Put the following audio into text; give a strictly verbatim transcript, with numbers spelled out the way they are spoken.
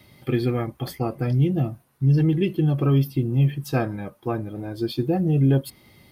Призываем посла Танина незамедлительно провести неофициальное пленарное заседание для обсуждения